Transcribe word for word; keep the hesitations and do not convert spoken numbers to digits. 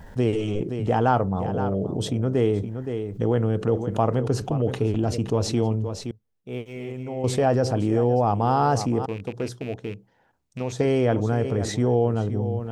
de, de, de alarma o, o signos de, de, de, bueno, de preocuparme, pues como que la situación eh, no se haya salido a más y de pronto pues como que, no sé, alguna depresión, algún